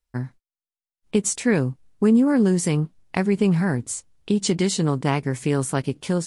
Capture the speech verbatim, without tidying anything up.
It's true, when you are losing, everything hurts. Each additional dagger feels like it kills